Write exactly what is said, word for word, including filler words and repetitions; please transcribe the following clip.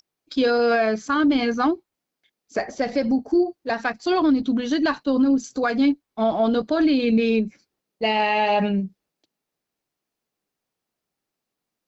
qui a cent maisons, ça, ça fait beaucoup. La facture, on est obligé de la retourner aux citoyens. On n'a pas les... les la,